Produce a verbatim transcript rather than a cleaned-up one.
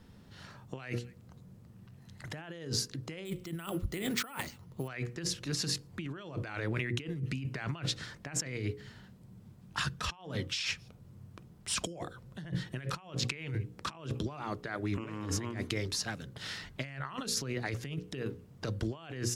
Like, that is, they did not, they didn't try. Like, this, let's just be real about it. When you're getting beat that much, that's a, a college score in a college game, college blowout that we witnessing mm-hmm. at game seven. And honestly, I think that the blood is